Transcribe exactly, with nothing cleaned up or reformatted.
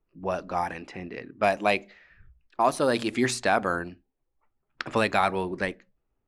what God intended. But like also like if you're stubborn, I feel like God will like